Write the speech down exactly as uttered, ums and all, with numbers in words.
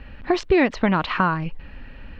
Her spirits were not high.